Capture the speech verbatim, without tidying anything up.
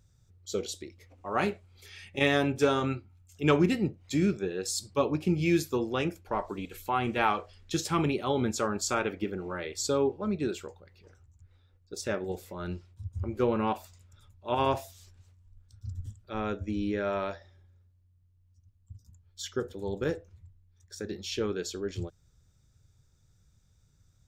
so to speak. All right? And, um, you know, we didn't do this, but we can use the length property to find out just how many elements are inside of a given array. So let me do this real quick here. Just have a little fun. I'm going off, off uh, the uh, script a little bit because I didn't show this originally.